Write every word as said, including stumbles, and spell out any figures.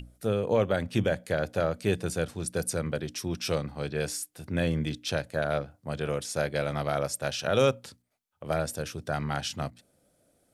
Orbán kibekkelte a kétezer-húsz decemberi csúcson, hogy ezt ne indítsák el Magyarország ellen a választás előtt, a választás után másnap